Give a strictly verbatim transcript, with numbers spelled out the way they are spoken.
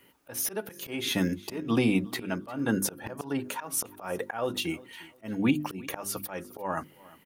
Acidification did lead to an abundance of heavily calcified algae and weakly calcified flora.